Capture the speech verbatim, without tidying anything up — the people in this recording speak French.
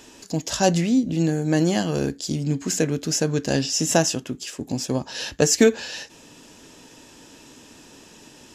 qu'on traduit d'une manière euh, qui nous pousse à l'auto-sabotage. C'est ça surtout qu'il faut concevoir. Parce que